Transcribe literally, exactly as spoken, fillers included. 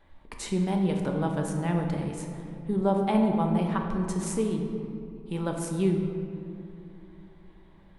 Too many of the lovers nowadays who love anyone they happen to see. He loves you.